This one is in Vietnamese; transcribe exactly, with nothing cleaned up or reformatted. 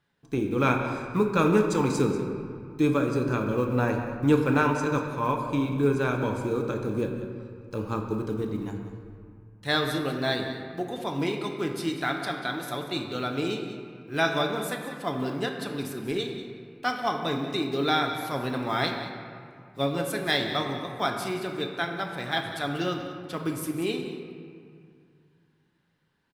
tỷ đô la, mức cao nhất trong lịch sử. Tuy vậy, dự thảo đạo luật này nhiều khả năng sẽ gặp khó khi đưa ra bỏ phiếu tại Thượng viện. Tổng hợp của biên tập viên Đình Nam. Theo dự luật này, Bộ Quốc phòng Mỹ có quyền chi tám trăm tám mươi sáu tỷ đô la Mỹ, là gói ngân sách quốc phòng lớn nhất trong lịch sử Mỹ, tăng khoảng bảy mươi tỷ đô la so với năm ngoái. Gói ngân sách này bao gồm các khoản chi cho việc tăng năm phẩy hai phần trăm lương cho binh sĩ Mỹ,